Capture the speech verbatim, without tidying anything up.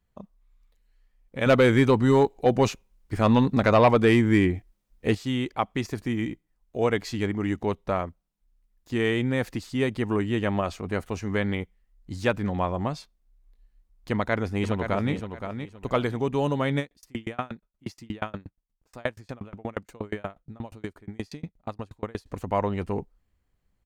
Ένα παιδί το οποίο, όπως πιθανόν να καταλάβατε ήδη, έχει απίστευτη όρεξη για δημιουργικότητα και είναι ευτυχία και ευλογία για μας ότι αυτό συμβαίνει για την ομάδα μας και μακάρι να συνεχίσει να το κάνει. Να το, κάνει. το καλλιτεχνικό του όνομα είναι Στυλιάν ή Στυλιάν. Θα έρθει σε ένα από τα επόμενα επεισόδια να μας το διευκρινίσει. Ας μας συγχωρέσει προς το παρόν για το